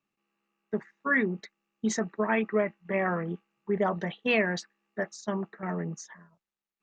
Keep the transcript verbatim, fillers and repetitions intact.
The fruit is a bright red berry without the hairs that some currants have.